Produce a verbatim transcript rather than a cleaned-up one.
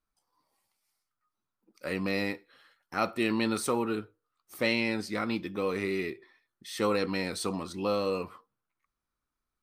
Hey, man, out there in Minnesota, fans, y'all need to go ahead and show that man so much love.